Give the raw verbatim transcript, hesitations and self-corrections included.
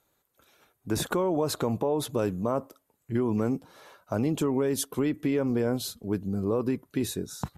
The score was composed by Matt Uelmen and integrates creepy ambience with melodic pieces.